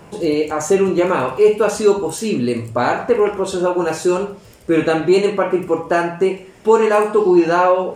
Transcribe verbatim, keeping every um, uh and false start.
eh, hacer un llamado. Esto ha sido posible en parte por el proceso de vacunación, pero también en parte importante por el autocuidado